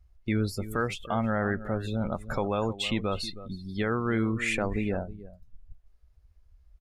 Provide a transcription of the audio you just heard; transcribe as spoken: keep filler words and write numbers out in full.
He was the first honorary president of Kollel Chiba Yerushalayim.